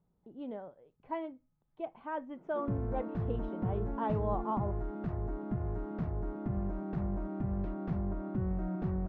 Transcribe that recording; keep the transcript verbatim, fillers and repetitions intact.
you know, kind of get has its own reputation. I I will I'll